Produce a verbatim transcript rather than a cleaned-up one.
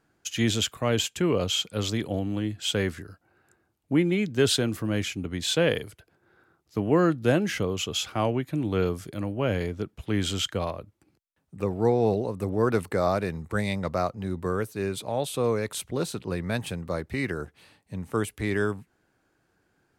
Jesus Christ to us as the only Savior. We need this information to be saved. The Word then shows us how we can live in a way that pleases God. The role of the Word of God in bringing about new birth is also explicitly mentioned by Peter. In First Peter